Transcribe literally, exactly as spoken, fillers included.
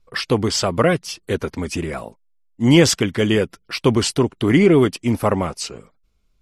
чтобы собрать этот материал, несколько лет, чтобы структурировать информацию,